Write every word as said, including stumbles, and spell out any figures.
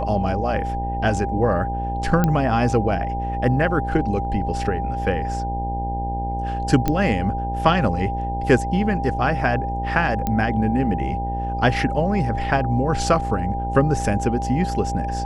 all my life, as it were, turned my eyes away, and never could look people straight in the face. To blame, finally, because even if I had had magnanimity, I should only have had more suffering from the sense of its uselessness.